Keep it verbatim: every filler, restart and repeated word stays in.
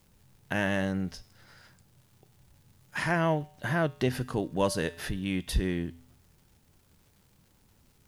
And how how difficult was it for you to